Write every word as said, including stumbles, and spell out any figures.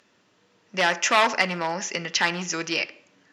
there are twelve animals in the Chinese Zodiac